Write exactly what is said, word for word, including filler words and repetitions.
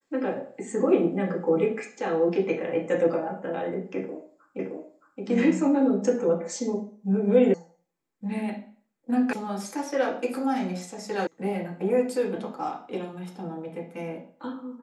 なんか、すごい、なんかこう、レクチャーを受けてから行ったとかだったらあれですけど、いきなりそんなのちょっと私も無理です。ね、なんかその下調べ、行く前に下調べで、なんか YouTube とかいろんな人の見てて、あ